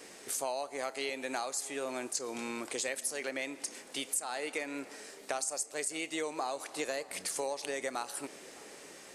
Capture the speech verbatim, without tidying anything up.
vorhergehenden Ausführungen zum Geschäftsreglement, die zeigen, dass das Präsidium auch direkt Vorschläge machen